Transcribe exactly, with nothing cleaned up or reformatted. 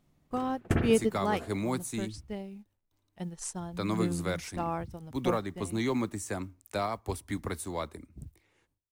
цікавих емоцій та нових звершень. Буду радий познайомитися та поспівпрацювати.